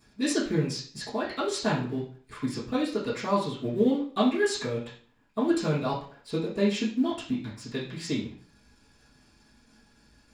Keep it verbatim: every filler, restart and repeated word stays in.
This appearance is quite understandable if we suppose that the trousers were worn under a skirt and were turned up so that they should not be accidentally seen.